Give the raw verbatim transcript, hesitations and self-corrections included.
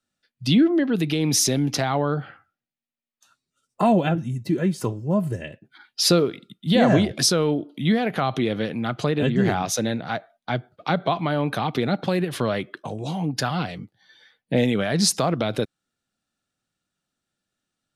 Do you remember the game Sim Tower? Oh, I, dude, I used to love that. So yeah, yeah, we so you had a copy of it, and I played it I at your did. house, and then I I I bought my own copy, and I played it for like a long time. Anyway, I just thought about that.